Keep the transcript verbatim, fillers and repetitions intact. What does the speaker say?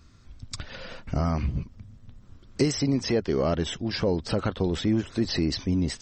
ეს ინიციატივა არის უშუალოდ საქართველოს იუსტიციის მინისტრ